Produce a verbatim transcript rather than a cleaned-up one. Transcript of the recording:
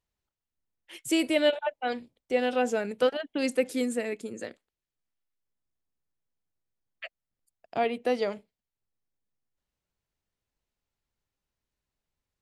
Sí, tienes razón, tienes razón. Entonces tuviste quince de quince. Ahorita yo.